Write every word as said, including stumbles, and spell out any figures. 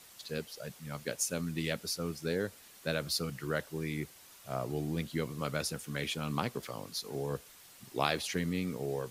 tips. I, you know, I've got seventy episodes there. That episode directly uh, will link you up with my best information on microphones or live streaming or